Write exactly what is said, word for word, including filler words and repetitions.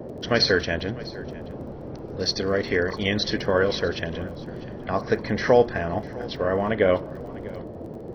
to my search engine, listed right here, Ian's Tutorial Search Engine. And I'll click Control Panel, that's where I want to go.